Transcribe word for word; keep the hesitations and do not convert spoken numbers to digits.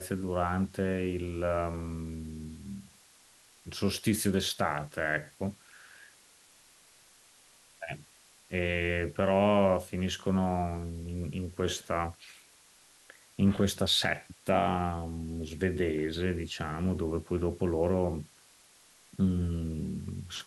durante il, um, il solstizio d'estate, ecco. Eh, e però finiscono in, in questa, in questa setta um, svedese, diciamo, dove poi dopo loro mm,